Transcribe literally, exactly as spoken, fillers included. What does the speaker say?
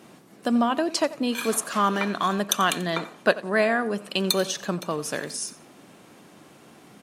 The motto technique was common on the continent, but rare with English composers.